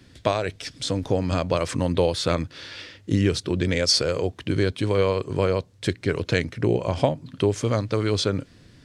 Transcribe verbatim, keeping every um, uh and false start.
spark som kom här bara för någon dag sedan i just Udinese, och du vet ju vad jag, vad jag tycker och tänker då. Aha, då förväntar vi oss en